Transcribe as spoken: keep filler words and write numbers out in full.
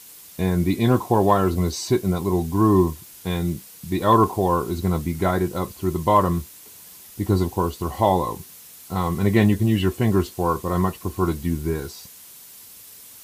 and the inner core wire is going to sit in that little groove, and the outer core is going to be guided up through the bottom because, of course, they're hollow. Um, and again, you can use your fingers for it, but I much prefer to do this.